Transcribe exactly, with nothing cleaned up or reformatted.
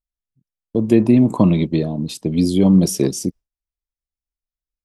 O dediğim konu gibi yani işte vizyon meselesi.